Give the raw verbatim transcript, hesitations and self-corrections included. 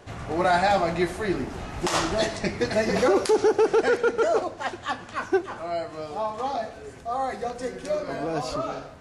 But what I have, I give freely. There you go. There you go. There you go. All right, brother. All right. All right, y'all take care, man. Bless you.